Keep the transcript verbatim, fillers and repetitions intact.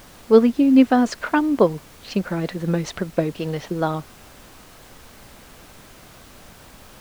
Will the universe crumble? She cried with the most provoking little laugh.